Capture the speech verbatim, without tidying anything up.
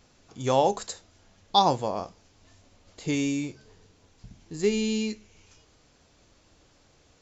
jagt over to the